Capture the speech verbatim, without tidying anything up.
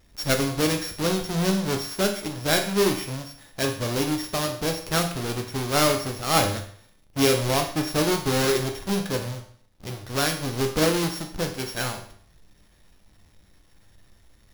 Having then explained to him with such exaggerations as the ladies thought best calculated to arouse his ire, he unlocked the cellar door in the twinkling and dragged the rebellious apprentice out.